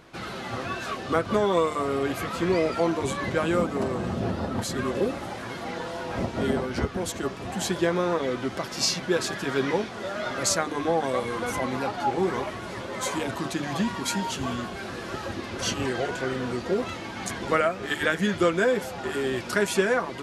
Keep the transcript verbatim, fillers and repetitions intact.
Maintenant, euh, effectivement, on rentre dans une période euh, où c'est l'euro. Et euh, je pense que pour tous ces gamins, euh, de participer à cet événement, bah, c'est un moment euh, formidable pour eux. Hein, parce qu'il y a le côté ludique aussi qui, qui rentre en ligne de compte. Voilà, et la ville d'Aulnay est très fière